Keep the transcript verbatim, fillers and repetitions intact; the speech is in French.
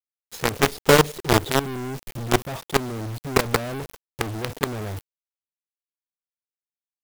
Cette espèce est endémique du département d'Izabal au Guatemala.